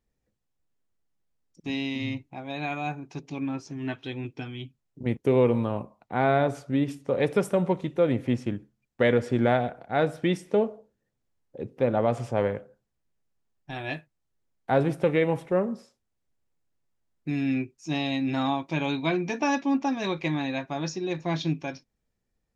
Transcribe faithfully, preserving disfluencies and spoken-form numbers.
Sí, a ver, ahora es tu turno, hacerme una pregunta a mí. Mi turno. ¿Has visto? Esta está un poquito difícil, pero si la has visto, eh, te la vas a saber. A ver. ¿Has visto Game of Thrones? Mm, sí, no, pero igual intenta de preguntarme de cualquier manera, para ver si le puedo ayuntar.